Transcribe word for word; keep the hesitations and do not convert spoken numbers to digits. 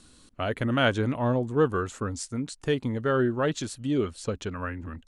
I can imagine Arnold Rivers, for instance, taking a very righteous view of such an arrangement.